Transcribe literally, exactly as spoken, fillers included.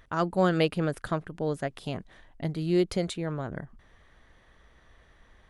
I'll go and make him as comfortable as I can. And do you attend to your mother.